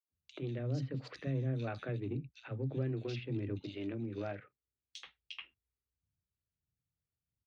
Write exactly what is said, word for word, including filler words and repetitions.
tindabaasa kukutahira aha rwakabiri ahabw'okuba nibwo nshemereire kugyenda omu irwariro.